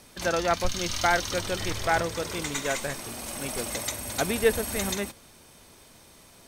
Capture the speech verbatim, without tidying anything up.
दरवाजा आपस में स्पार्क कर चल के स्पार होकर के मिल जाता है, नहीं चलता। अभी देख सकते हैं हमने